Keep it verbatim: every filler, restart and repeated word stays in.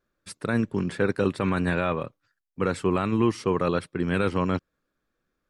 Un estrany concert que els amanyagava, bressolant-los sobre les primeres ones.